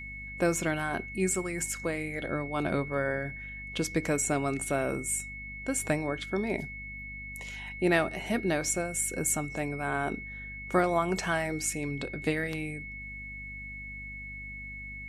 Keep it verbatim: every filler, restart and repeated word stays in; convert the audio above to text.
Those that are not easily swayed or won over just because someone says, this thing worked for me. You know, hypnosis is something that for a long time seemed very